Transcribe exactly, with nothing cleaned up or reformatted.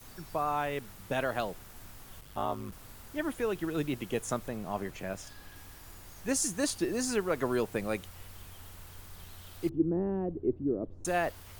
by BetterHelp. Um, you ever feel like you really need to get something off your chest? This is this this is a, like a real thing. Like, if you're mad, if you're upset,